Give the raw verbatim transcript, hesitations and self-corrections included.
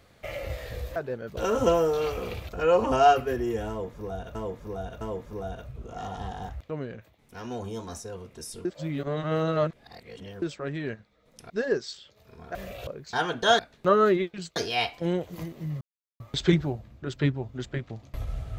God damn it, bro. Uh, I don't have any health left. Health left. Health left. Uh, Come here. I'm gonna heal myself with this. This, uh, this right here. This. I haven't done. No, no, you just. Yeah. Mm, mm, mm. There's people. There's people. There's people.